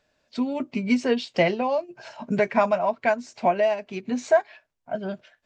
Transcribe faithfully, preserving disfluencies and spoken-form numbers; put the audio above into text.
zu dieser Stellung und da kamen auch ganz tolle Ergebnisse. Also